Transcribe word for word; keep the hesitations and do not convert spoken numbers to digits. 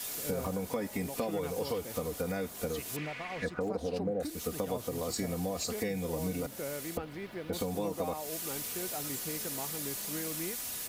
hän on kaikin tavoin osoittanut ja näyttänyt, että urheilun menestystä tavoitellaan siinä maassa keinolla millä. Ja se on valtava.